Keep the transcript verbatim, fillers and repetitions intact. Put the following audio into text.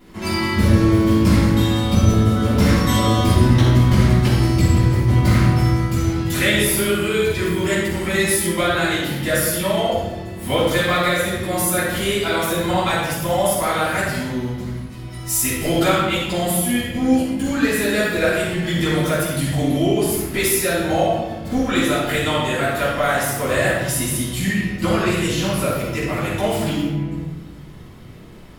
Très heureux de vous retrouver sur Bana Éducation, votre magazine consacré à l'enseignement à distance par la radio. Ce programme est conçu pour tous les élèves de la République démocratique du Congo, spécialement pour les apprenants des rattrapages scolaires qui se situent dans les régions affectées par les conflits.